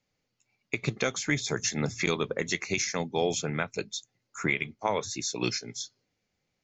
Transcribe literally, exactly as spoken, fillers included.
It conducts research in the field of educational goals and methods, creating policy solutions.